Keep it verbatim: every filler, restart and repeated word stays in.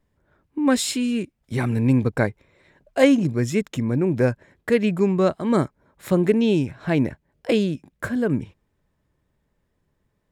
ꯃꯁꯤ ꯌꯥꯝꯅ ꯅꯤꯡꯕ ꯀꯥꯏ꯫ ꯑꯩꯒꯤ ꯕꯖꯦꯠꯀꯤ ꯃꯅꯨꯡꯗ ꯀꯔꯤꯒꯨꯝꯕ ꯑꯃ ꯐꯪꯒꯅꯤ ꯍꯥꯏꯅ ꯑꯩ ꯈꯜꯂꯝꯃꯤ꯫